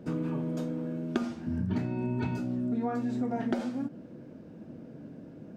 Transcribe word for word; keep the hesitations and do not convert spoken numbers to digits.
You want to just go back and do that?